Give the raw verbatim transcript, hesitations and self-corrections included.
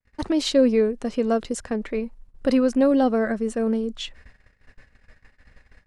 That may show you that he loved his country, but he was no lover of his own age.